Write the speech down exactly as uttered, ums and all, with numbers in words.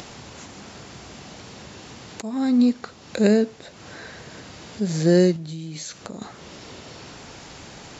паник эт зэ диско